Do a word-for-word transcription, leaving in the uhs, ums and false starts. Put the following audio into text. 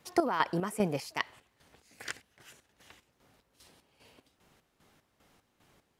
人はいませんでした。